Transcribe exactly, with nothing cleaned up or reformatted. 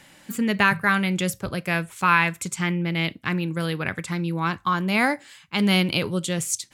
It's in the background and just put like a five to ten minute, I mean, really whatever time you want on there. And then it will just